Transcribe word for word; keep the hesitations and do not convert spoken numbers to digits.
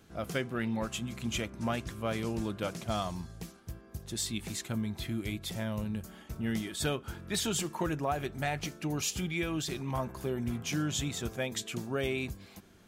uh, February and March, and you can check mike viola dot com to see if he's coming to a town near you. So this was recorded live at Magic Door Studios in Montclair, New Jersey. So thanks to Ray